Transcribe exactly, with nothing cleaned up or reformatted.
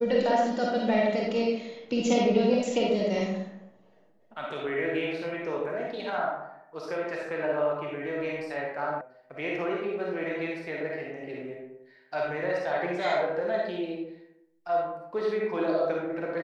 छोटे क्लास में तो अपन बैठ करके पीछे वीडियो गेम्स खेलते थे। हाँ तो वीडियो गेम्स में भी तो होता है ना कि हाँ उसका भी चस्का लगा हुआ कि वीडियो गेम्स है काम। अब ये थोड़ी कि बस वीडियो गेम्स खेल रहे खेलने के लिए। अब मेरा स्टार्टिंग से आदत है ना कि अब कुछ भी खोला कंप्यूटर पे